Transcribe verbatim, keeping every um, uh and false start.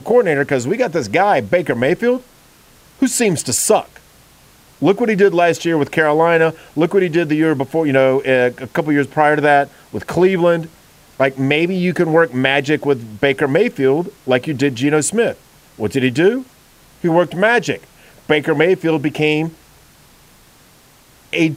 coordinator because we got this guy, Baker Mayfield, who seems to suck. Look what he did last year with Carolina. Look what he did the year before, you know, a couple years prior to that with Cleveland. Like, maybe you can work magic with Baker Mayfield like you did Geno Smith. What did he do? He worked magic. Baker Mayfield became a